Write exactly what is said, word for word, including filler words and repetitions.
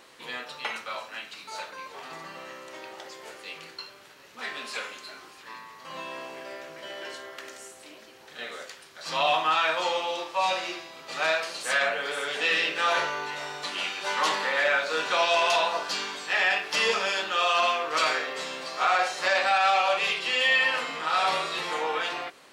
event in about nineteen seventy-one, I think. Might have been seventy-two or three. Anyway, I saw my old buddy last Saturday night. He was drunk as a dog and feeling alright. I said, howdy Jim, how's it going?